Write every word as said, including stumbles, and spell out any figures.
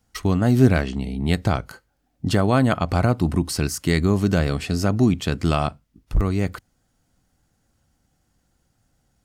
Szło najwyraźniej nie tak. Działania aparatu brukselskiego wydają się zabójcze dla projektu.